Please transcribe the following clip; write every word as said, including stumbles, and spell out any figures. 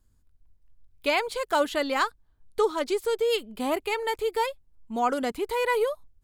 કેમ છે કૌસલ્યા, તું હજી સુધી ઘેર કેમ નથી ગઈ? મોડું નથી થઈ રહ્યું?